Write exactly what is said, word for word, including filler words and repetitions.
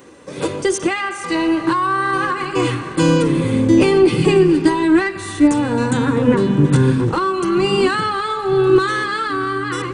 Just cast an eye in his direction.